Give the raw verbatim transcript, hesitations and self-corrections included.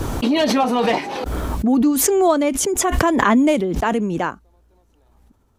모두 승무원의 침착한 안내를 따릅니다.